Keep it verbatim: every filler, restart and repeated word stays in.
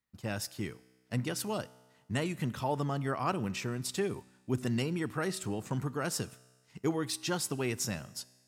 Cast Q. And guess what? Now you can call them on your auto insurance too with the Name Your Price tool from Progressive. It works just the way it sounds.